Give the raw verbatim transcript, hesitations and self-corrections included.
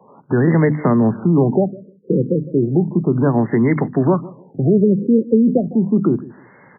de rire médecin. Non, si donc là, sur la page Facebook, tout est bien renseigné pour pouvoir vous inscrire et y participer.